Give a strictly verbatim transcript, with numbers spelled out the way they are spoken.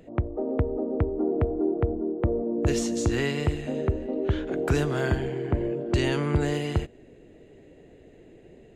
This is it, a glimmer.